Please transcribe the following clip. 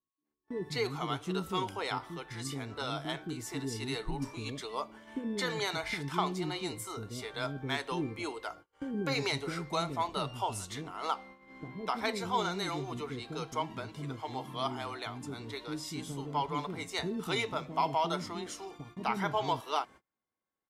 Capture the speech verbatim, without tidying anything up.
这款玩具的分绘啊，和之前的 M B C 的系列如出一辙。正面呢是烫金的印字，写着 Medal Build， 背面就是官方的 P O S 指南了。打开之后呢，内容物就是一个装本体的泡沫盒，还有两层这个细塑包装的配件和一本薄薄的说明书。打开泡沫盒啊，